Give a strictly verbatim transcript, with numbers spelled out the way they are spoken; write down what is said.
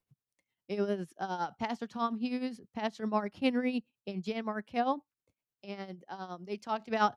It was, uh, Pastor Tom Hughes, Pastor Mark Henry, and Jan Markell, and, um, they talked about